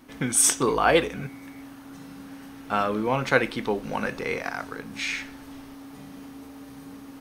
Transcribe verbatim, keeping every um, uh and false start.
Sliding. Uh, we want to try to keep a one a day average.